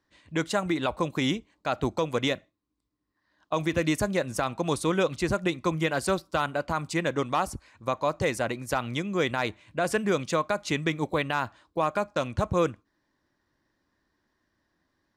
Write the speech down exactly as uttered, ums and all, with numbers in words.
được trang bị lọc không khí, cả thủ công và điện. Ông Vitaly xác nhận rằng có một số lượng chưa xác định công nhân Azokstan đã tham chiến ở Donbass và có thể giả định rằng những người này đã dẫn đường cho các chiến binh Ukraine qua các tầng thấp hơn.